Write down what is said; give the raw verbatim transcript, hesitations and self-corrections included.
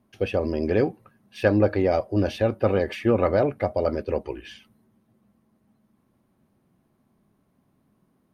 Especialment greu, sembla que hi ha una certa reacció rebel cap a la metròpolis.